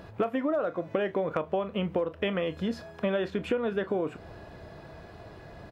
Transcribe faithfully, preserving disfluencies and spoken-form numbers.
La figura la compré con Japón Import M X. En la descripción les dejo su